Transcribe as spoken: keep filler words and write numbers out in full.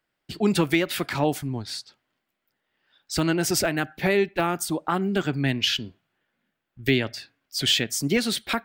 dich unter Wert verkaufen musst, sondern es ist ein Appell dazu, andere Menschen wert zu schätzen. Jesus packt